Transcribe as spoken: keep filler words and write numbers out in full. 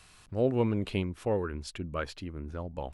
An old woman came forward and stood by Stephen's elbow.